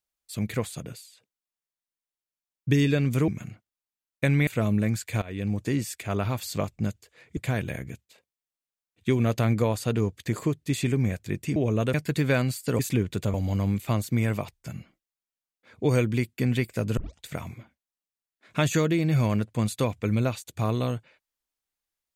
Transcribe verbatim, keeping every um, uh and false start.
som krossades. Bilen vromen, en mer fram längs kajen mot iskalla havsvattnet i kajläget. Jonathan gasade upp till sjuttio kilometer i timmen, ålade meter till vänster och i slutet av om honom fanns mer vatten. Och höll blicken riktad rakt fram. Han körde in i hörnet på en stapel med lastpallar